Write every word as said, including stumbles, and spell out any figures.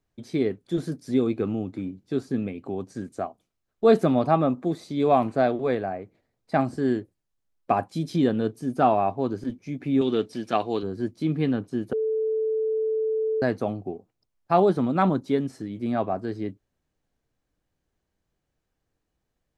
一切就是只有一个目的，就是美国制造。为什么他们不希望在未来像是把机器人的制造啊，或者是 G P U 的制造，或者是晶片的制造在中国？他为什么那么坚持一定要把这些